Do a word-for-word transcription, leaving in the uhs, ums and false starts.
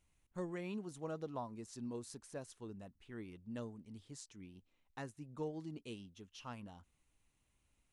Her reign was one of the longest and most successful in that period known in history as the Golden Age of China.